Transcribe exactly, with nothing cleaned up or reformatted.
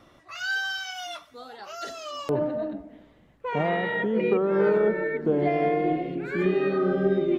Blow it out. Happy birthday to you.